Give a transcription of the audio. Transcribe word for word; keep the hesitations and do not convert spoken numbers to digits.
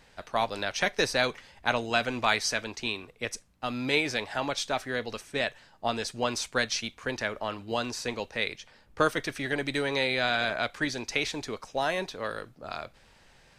a problem. Now check this out at eleven by seventeen. It's amazing how much stuff you're able to fit on this one spreadsheet printout on one single page. Perfect if you're going to be doing a, uh, a presentation to a client or uh,